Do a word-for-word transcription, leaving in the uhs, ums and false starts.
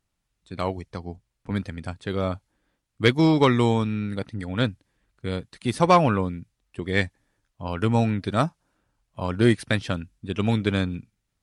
이제 나오고 있다고 보면 됩니다. 제가 외국 언론 같은 경우는 그 특히 서방 언론 쪽에 어, 르몽드나 어, 르 익스펜션, 이제 르몽드는